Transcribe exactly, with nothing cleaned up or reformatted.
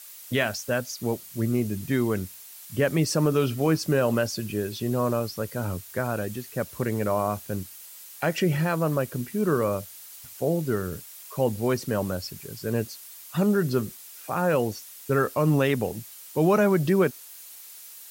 Yes, that's what we need to do, and get me some of those voicemail messages, you know, and I was like, oh God, I just kept putting it off. And I actually have on my computer a folder called voicemail messages, and it's hundreds of files that are unlabeled. But what I would do it,